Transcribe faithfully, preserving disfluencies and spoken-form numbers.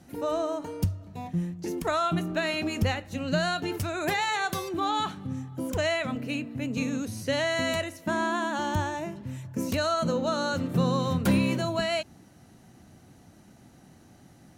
Just promise, baby, that you'll love me forevermore. I swear I'm keeping you satisfied, 'cause you're the one for me.